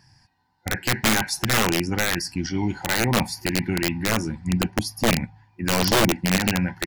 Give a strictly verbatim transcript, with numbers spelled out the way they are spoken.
Ракетные обстрелы израильских жилых районов с территории Газы недопустимы и должны быть немедленно прекратены.